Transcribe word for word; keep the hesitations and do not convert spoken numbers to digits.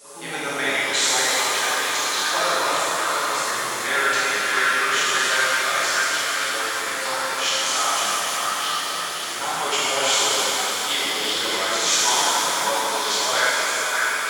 Even the making of slight contact is quite a lot for girls who dare to make great push to sacrifice and work to accomplish this object of art. How much more so when evil is realized stronger than what was desired.